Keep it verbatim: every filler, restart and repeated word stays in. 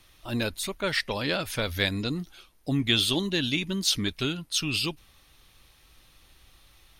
einer Zuckersteuer verwenden, um gesunde Lebensmittel zu sub